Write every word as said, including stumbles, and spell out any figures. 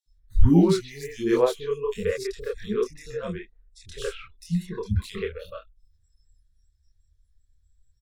রোজ জিনিস দেওয়ার জন্য ব্যাগে সেটা ফেরত দিতে হবে, সেটা সত্যি বড় দুঃখের ব্যাপার।